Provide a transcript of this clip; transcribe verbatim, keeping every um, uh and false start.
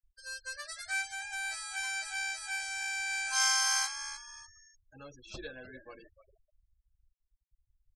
Annoys the shit out of everybody.